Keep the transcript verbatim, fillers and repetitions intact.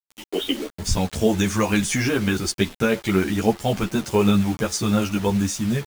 possible. Sans trop déflorer le sujet, mais ce spectacle, il reprend peut-être l'un de vos personnages de bande dessinée.